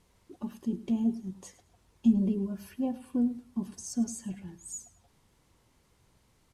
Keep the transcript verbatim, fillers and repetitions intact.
of the desert, and they were fearful of sorcerers.